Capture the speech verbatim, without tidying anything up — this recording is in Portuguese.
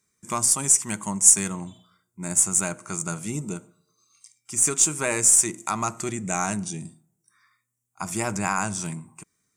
situações que me aconteceram nessas épocas da vida, que se eu tivesse a maturidade, a viadagem